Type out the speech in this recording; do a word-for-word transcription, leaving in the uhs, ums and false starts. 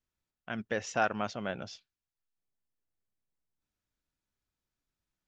a empezar más o menos.